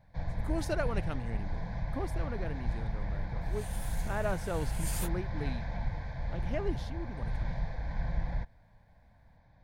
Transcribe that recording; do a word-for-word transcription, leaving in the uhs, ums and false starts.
Of course they don't want to come here anymore. Of course they want to go to New Zealand or America. We've made ourselves completely... Like, Helly, she wouldn't want to come here.